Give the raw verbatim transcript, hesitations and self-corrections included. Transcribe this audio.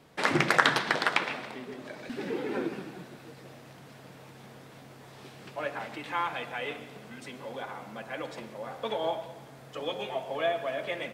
我哋彈吉他係睇五線譜嘅嚇，唔係睇六線譜啊。不過我做嗰本樂譜咧，為咗驚你。